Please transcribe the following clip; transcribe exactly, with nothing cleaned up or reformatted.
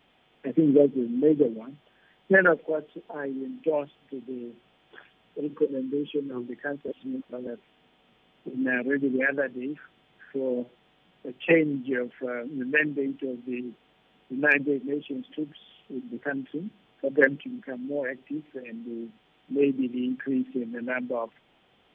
I think that's a major one. Then, of course, I endorsed the recommendation of the Cancer Commission in uh, already the other day for a change of uh, the mandate of the United Nations troops in the country for them to become more active and uh, maybe the increase in the number of